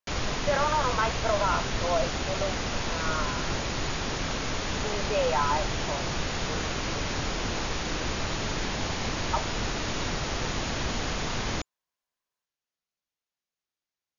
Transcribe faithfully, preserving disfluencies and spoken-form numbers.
però non ho mai provato, è solo un'idea, ecco.